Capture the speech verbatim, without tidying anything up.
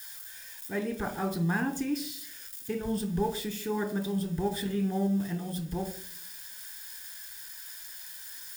Wij liepen automatisch in onze boxershort met onze boxerriem om en onze box